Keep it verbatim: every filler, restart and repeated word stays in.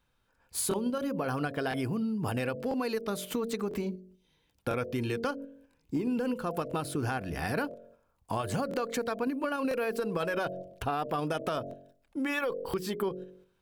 सौन्दर्य बढाउनका लागि हुन् भनेर पो मैले त सोचेको थिएँ, तर तिनले त इन्धन खपतमा सुधार ल्याएर अझ दक्षता पनि बढाउने रहेछन् भनेर थाहा पाउँदा त मेरो खुसीको